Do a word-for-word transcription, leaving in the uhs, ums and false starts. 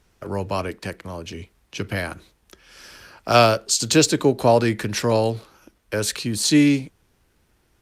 robotic technology, Japan. Uh, statistical quality control, S Q C,